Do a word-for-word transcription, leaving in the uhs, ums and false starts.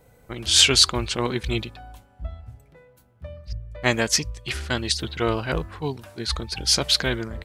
in stress control if needed. And that's it. If you found this tutorial helpful, please consider subscribing.